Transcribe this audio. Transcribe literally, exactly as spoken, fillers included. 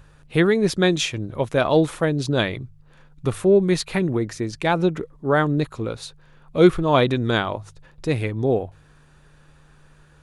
Hearing this mention of their old friend's name, the four Miss Kenwigses gathered round Nicholas, open-eyed and mouthed, to hear more.